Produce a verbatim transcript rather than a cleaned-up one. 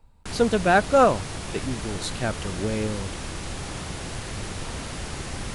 Some tobacco, the eagle's captor wailed.